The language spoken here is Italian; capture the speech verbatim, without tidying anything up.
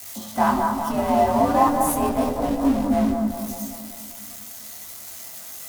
Città che è ora sede comune.